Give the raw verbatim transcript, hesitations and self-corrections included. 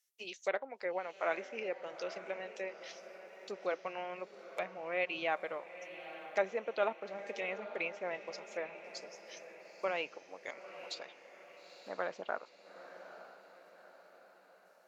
Si fuera como que, bueno, parálisis y de pronto simplemente tu cuerpo no lo puedes mover y ya, pero casi siempre todas las personas que tienen esa experiencia ven cosas feas, entonces por ahí como que, no sé, me parece raro.